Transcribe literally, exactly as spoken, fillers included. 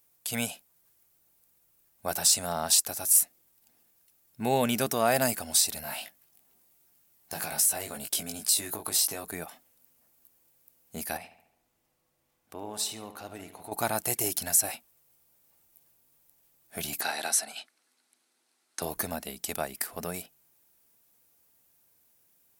君、私は明日経つ。もう二度と会えないかもしれない。だから最後に君に忠告しておくよ。いいかい。帽子をかぶりここから出て行きなさい。振り返らずに遠くまで行けば行くほどいい。